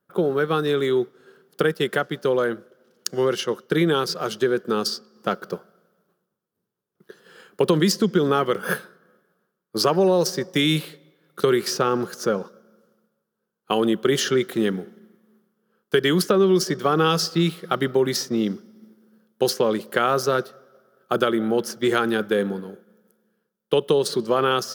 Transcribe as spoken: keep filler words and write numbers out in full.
V Markovom evanjeliu v tretej kapitole vo veršoch trinásť až devätnásť takto. Potom vystúpil na vrch. Zavolal si tých, ktorých sám chcel. A oni prišli k nemu. Tedy ustanovil si dvanástich, aby boli s ním. Poslal ich kázať a dal im moc vyháňať démonov. Toto sú dvanásť